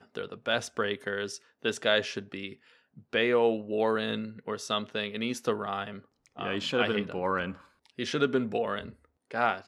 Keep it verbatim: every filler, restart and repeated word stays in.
They're the best breakers. This guy should be Bayo Warren or something. It needs to rhyme. Yeah, um, he should have been Boren. He should have been Boren. God,